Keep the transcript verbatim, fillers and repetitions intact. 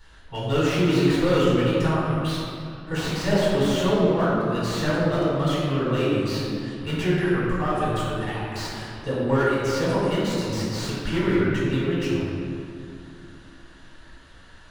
Although she was exposed many times, her success was so marked that several other muscular ladies entered her province with acts that were in several instances superior to the original.